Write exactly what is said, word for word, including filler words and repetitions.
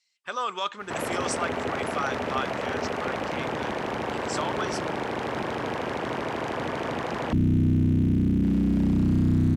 Hello and welcome to the Feels Like forty-five podcast. I'm Kate. As always,